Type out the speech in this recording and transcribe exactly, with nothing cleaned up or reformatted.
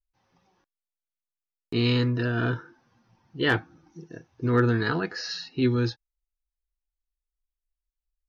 And uh, yeah, Northern Alex, he was